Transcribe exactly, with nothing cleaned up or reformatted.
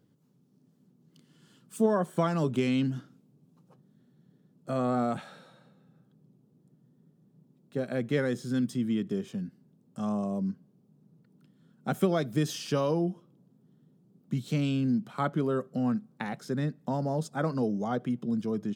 For our final game, uh, again, this is M T V edition. Um, I feel like this show became popular on accident almost. I don't know why people enjoyed this